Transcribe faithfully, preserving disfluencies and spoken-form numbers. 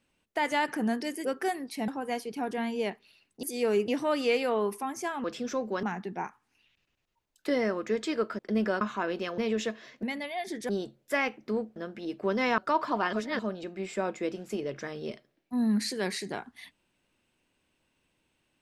大家可能对自己更全后再去挑专业，以及有以后也有方向我听说过嘛，对吧？对，我觉得这个可那个好一点，那就是里面的认识之，你在读可能比国内要高考完了后，你就必须要决定自己的专业。嗯，是的，是的。